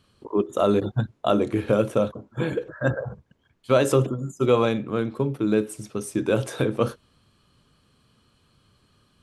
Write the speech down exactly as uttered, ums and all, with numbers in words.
kurz alle, alle gehört haben. Ich weiß auch, das ist sogar mein, meinem Kumpel letztens passiert. Der hat einfach